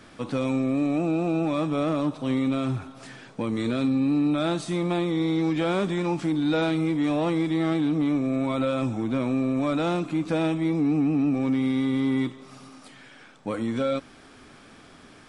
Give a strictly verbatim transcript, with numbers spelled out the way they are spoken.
وباطنه ومن الناس من يجادل في الله بغير علم ولا هدى ولا كتاب منير وإذا